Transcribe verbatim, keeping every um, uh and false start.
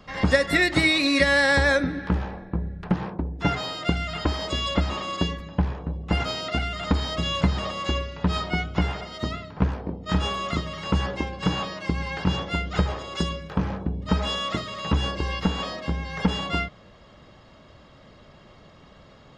دەتو دیرم